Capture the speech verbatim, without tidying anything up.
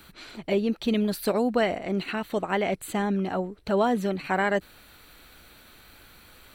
يمكن من الصعوبة نحافظ على أجسامنا أو توازن حرارة